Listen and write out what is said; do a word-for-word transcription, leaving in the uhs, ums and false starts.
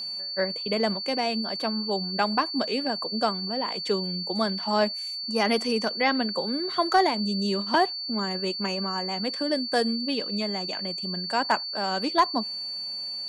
thì đây là một cái bang ở trong vùng Đông Bắc Mỹ và cũng gần với lại trường của mình thôi. Dạo này thì thật ra mình cũng không có làm gì nhiều hết ngoài việc mày mò làm mấy thứ linh tinh. Ví dụ như là dạo này thì mình có tập uh, viết lách một